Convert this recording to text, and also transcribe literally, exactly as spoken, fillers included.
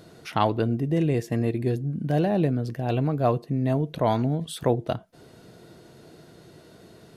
Šaudant didelės energijos dalelėmis galima gauti neutronų srautą.